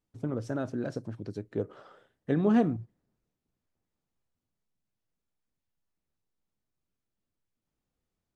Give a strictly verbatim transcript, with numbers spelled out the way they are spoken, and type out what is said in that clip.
الفيلم بس انا في للاسف مش متذكره. المهم.